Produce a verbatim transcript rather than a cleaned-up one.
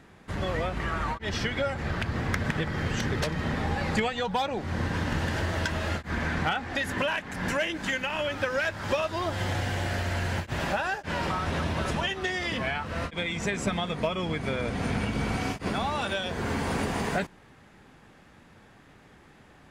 Oh, what? Uh, sugar? Do you want your bottle? Huh? This black drink, you know, in the red bottle? Huh? It's windy! Yeah. But he says some other bottle with the... No, the...